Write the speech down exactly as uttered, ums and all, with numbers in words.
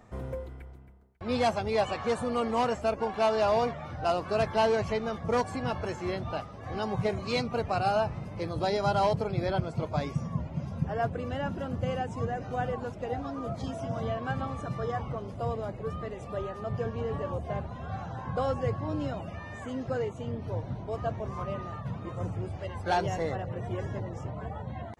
Amigas, amigas, aquí es un honor estar con Claudia hoy, la doctora Claudia Sheinbaum, próxima presidenta, una mujer bien preparada que nos va a llevar a otro nivel a nuestro país. A la primera frontera, Ciudad Juárez, los queremos muchísimo y además vamos a apoyar con todo a Cruz Pérez Cuellar. No te olvides de votar. dos de junio, cinco de cinco, vota por Morena y por Cruz Pérez Cuellar para presidente municipal.